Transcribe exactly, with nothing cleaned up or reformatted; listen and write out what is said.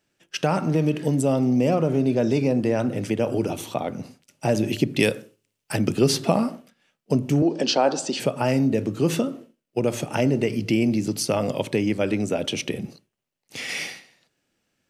Starten wir mit unseren mehr oder weniger legendären Entweder-oder-Fragen. Also ich gebe dir ein Begriffspaar und du entscheidest dich für einen der Begriffe oder für eine der Ideen, die sozusagen auf der jeweiligen Seite stehen.